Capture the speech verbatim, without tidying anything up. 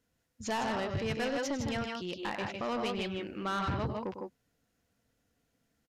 Záliv je velice mělký a i v polovině má hloubku